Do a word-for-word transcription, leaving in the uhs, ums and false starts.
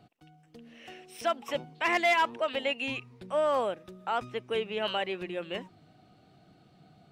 सबसे पहले आपको मिलेगी और आपसे कोई भी हमारी वीडियो में